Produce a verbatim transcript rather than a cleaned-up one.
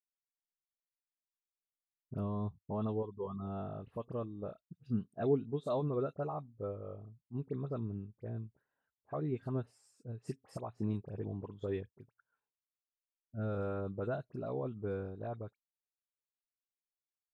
اه، وانا برضو انا الفتره ال... اول بص اول ما بدات العب آه، ممكن مثلا من كام، حوالي خمس آه، ست سبع سنين تقريبا برضو زيك كده. أه بدات الاول بلعبه